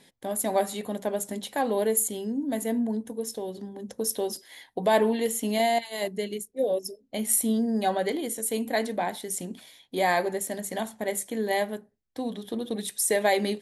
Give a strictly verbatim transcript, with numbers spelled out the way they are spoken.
Então, assim, eu gosto de ir quando tá bastante calor, assim, mas é muito gostoso, muito gostoso. O barulho, assim, é delicioso. É sim, é uma delícia. Você entrar debaixo, assim, e a água descendo assim, nossa, parece que leva tudo, tudo, tudo. Tipo, você vai meio